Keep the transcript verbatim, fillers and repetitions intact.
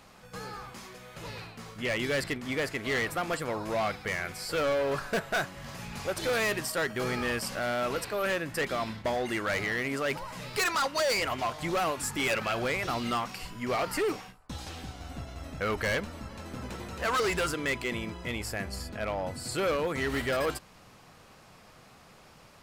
Yeah, you guys can you guys can hear it. It's not much of a rock band, so let's go ahead and start doing this. Uh, let's go ahead and take on Baldi right here, and he's like, "Get in my way, and I'll knock you out. Stay out of my way, and I'll knock you out too." Okay, that really doesn't make any any sense at all. So here we go.